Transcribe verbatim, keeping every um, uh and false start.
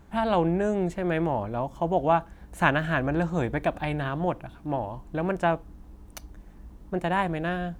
ถ้าเรานึ่งใช่ไหมหมอแล้วเขาบอกว่าสารอาหารมันระเหยไปกับไอ้น้ำหมดอะหมอแล้วมันจะมันจะได้ไหมนะ